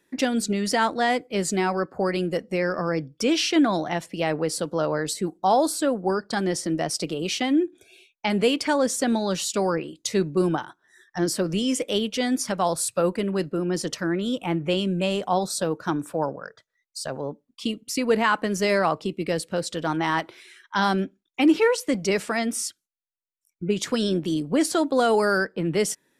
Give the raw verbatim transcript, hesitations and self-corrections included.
Jones news outlet is now reporting that there are additional F B I whistleblowers who also worked on this investigation, and they tell a similar story to Buma. And so these agents have all spoken with Buma's attorney, and they may also come forward. So we'll keep see what happens there. I'll keep you guys posted on that. Um, and here's the difference between the whistleblower in this